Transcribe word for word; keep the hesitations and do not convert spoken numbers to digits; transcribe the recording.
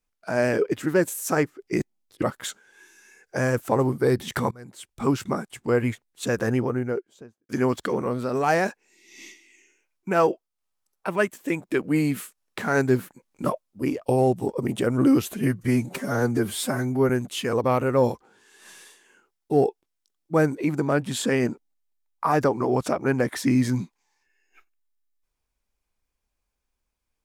Uh, it's reverted to type in tracks uh, following Verdi's comments post-match where he said anyone who knows, says they know what's going on is a liar. Now, I'd like to think that we've kind of, not we all, but I mean generally us three being kind of sanguine and chill about it all. But when even the manager's saying, I don't know what's happening next season,